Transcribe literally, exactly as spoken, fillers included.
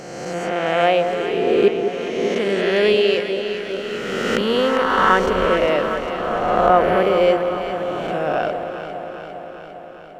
being onto uh, what is